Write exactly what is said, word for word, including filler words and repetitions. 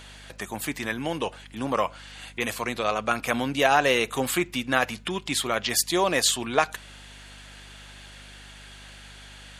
Conflitti nel mondo, il numero viene fornito dalla Banca Mondiale, conflitti nati tutti sulla gestione e sull'acqua